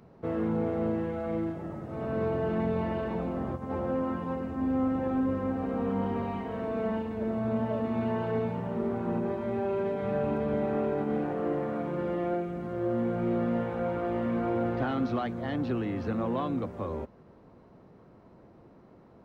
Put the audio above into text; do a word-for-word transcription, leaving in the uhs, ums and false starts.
Towns like Angeles and Olongapo